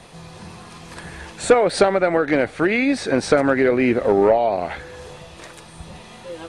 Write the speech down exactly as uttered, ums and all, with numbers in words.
So some of them we're going to freeze and some we're going to leave raw.